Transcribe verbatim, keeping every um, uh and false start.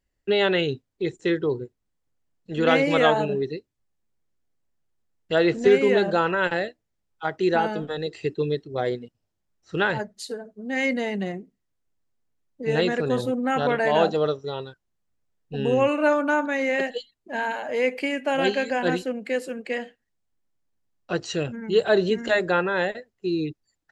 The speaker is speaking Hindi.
ने या नहीं स्त्री टू के, जो नहीं राजकुमार राव की यार। मूवी थी। यार स्त्री नहीं टू में यार। गाना है, आटी रात हाँ। मैंने खेतों में तू आई नहीं। सुना है? अच्छा, नहीं नहीं नहीं, ये नहीं मेरे सुने को हो सुनना यार, पड़ेगा। बहुत जबरदस्त गाना है। हम्म। बोल रहा हूँ ना मैं ये, अच्छा आ, एक ही तरह भाई, का ये गाना अरि सुन के सुन के। अच्छा, हम्म। ये अरिजीत का हम्म। एक गाना है कि